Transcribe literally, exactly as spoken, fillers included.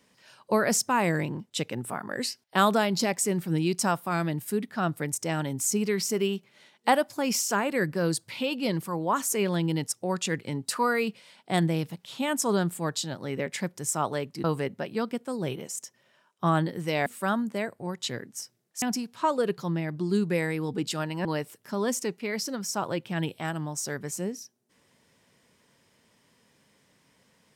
or aspiring chicken farmers. Aldine checks in from the Utah Farm and Food Conference down in Cedar City. At a Place Cider goes pagan for wassailing in its orchard in Torrey, and they've canceled, unfortunately, their trip to Salt Lake due to COVID, but you'll get the latest on their From Their Orchards. County Political Mayor Blueberry will be joining us with Callista Pearson of Salt Lake County Animal Services.